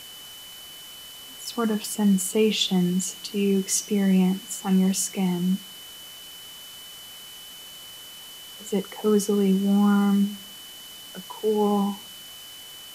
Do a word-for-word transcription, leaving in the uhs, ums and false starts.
sort of sensations do you experience on your skin? Is it cozily warm or cool?